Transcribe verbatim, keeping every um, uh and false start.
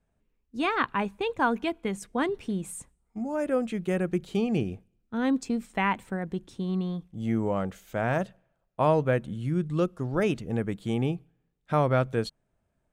Yeah, I think I'll get this one piece. Why don't you get a bikini? I'm too fat for a bikini. You aren't fat. I'll bet you'd look great in a bikini. How about this?